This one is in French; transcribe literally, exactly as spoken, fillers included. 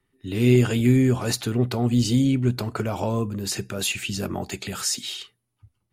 Les rayures restent longtemps visibles tant que la robe ne s'est pas suffisamment éclaircie.